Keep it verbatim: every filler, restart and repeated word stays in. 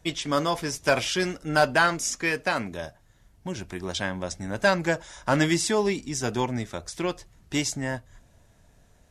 Мичманов и старшин на дамское танго. Мы же приглашаем вас не на танго, а на веселый и задорный фокстрот, песня